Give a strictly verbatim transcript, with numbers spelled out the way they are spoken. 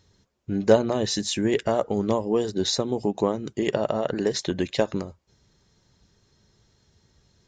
Dana est située à au nord-ouest de Samoroguan et à à l'est de Karna.